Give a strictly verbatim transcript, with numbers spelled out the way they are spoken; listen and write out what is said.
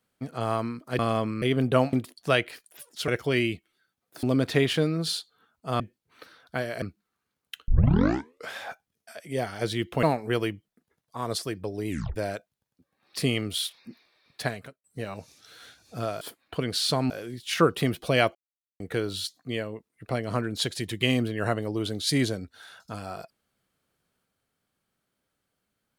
Um, I, um, I even don't like critically limitations. Um, I, I, yeah, as you point, I don't really honestly believe that teams tank. You know, uh, putting some sure teams play out because you know you're playing one hundred sixty-two games and you're having a losing season. Uh,